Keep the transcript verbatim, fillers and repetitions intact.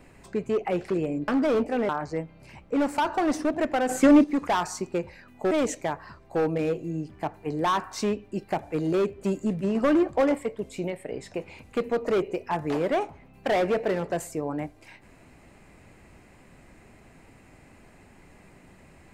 ai clienti, quando entra nella base, e lo fa con le sue preparazioni più classiche, pesca, come i cappellacci, i cappelletti, i bigoli o le fettuccine fresche, che potrete avere previa prenotazione.